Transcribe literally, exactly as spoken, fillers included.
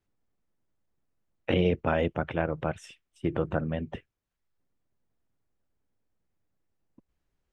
Epa, epa, claro, parce. Sí, totalmente.